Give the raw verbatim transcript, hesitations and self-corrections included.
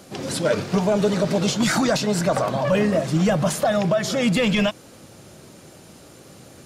Słuchaj, próbowałem do niego podejść, ni chuja się nie zgadza, no. Блядь, я поставил большие деньги на...